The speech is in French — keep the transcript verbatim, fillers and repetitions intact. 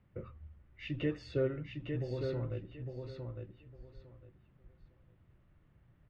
Chiquette seule, Chiquette seule, brossant un habit.